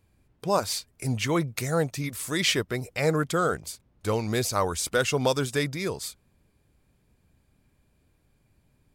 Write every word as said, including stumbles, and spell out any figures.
Plus, enjoy guaranteed free shipping and returns. Don't miss our special Mother's Day deals.